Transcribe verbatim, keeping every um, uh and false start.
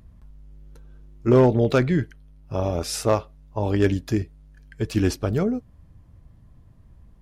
Lord Montagu? Ah çà, en réalité, est-il espagnol?